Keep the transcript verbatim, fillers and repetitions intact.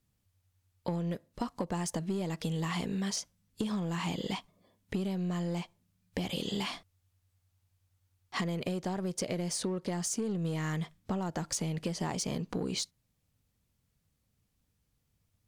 On pakko päästä vieläkin lähemmäs, ihan lähelle, pidemmälle, perille. Hänen ei tarvitse edes sulkea silmiään palatakseen kesäiseen puistoon.